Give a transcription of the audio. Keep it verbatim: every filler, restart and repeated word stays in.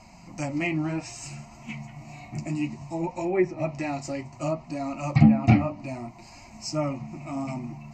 that main riff, and you always up down. It's like up down up down up down. So um,